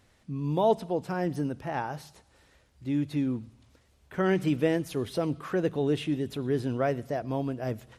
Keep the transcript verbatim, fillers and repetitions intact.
multiple times in the past due to current events or some critical issue that's arisen right at that moment. I've